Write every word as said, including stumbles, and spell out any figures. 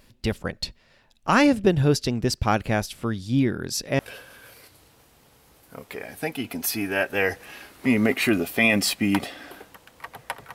different. I have been hosting this podcast for years. And okay, I think you can see that there. Let me make sure the fan speed